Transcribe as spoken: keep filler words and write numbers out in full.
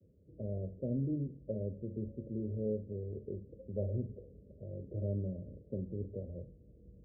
Family जो basically है वो एक वाहिद घराना संतूर का है।